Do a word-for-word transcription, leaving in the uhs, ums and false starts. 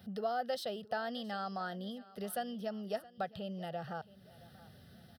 ದ್ವಾದಶೈತಾನಿ ನಾಮಾನಿ ತ್ರಿಸಂಧ್ಯಂ ಯಃ ಪಠೇನ್ನರಃ.